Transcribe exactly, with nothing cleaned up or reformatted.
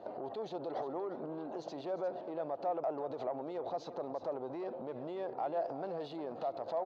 وتوجد الحلول للاستجابة إلى مطالب الوظيفة العمومية، وخاصة المطالب هذه مبنية على منهجية تاع تفاوض.